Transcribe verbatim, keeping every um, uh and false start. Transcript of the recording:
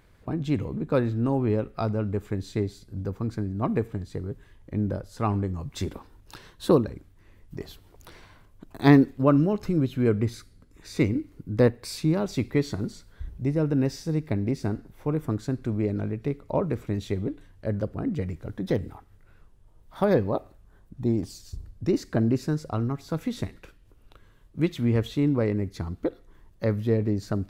zero point zero, because it is nowhere other differentiates, the function is not differentiable in the surrounding of zero. So, like this. And one more thing which we have seen, that C R equations, these are the necessary condition for a function to be analytic or differentiable at the point z equal to z naught. However, these, these conditions are not sufficient, which we have seen by an example. F z is some